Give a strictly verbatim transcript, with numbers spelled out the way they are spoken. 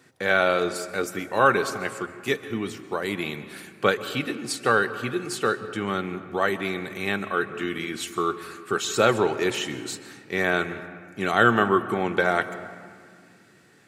as as the artist, and I forget who was writing, but he didn't start he didn't start doing writing and art duties for for several issues. And you know, I remember going back